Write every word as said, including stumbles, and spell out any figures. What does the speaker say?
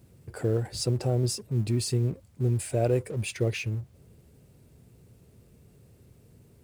occur, sometimes inducing lymphatic obstruction.